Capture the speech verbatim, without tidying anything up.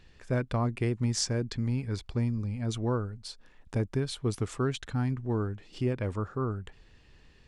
That dog gave me said to me as plainly as words that this was the first kind word he had ever heard.